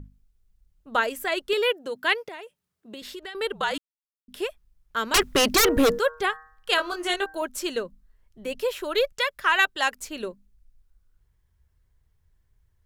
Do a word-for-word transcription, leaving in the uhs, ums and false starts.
বাইসাইকেলের দোকানটায় বেশি দামের বাইক দেখে আমার পেটের ভেতরটা কেমন যেন করছিল। দেখে শরীরটা খারাপ লাগছিল।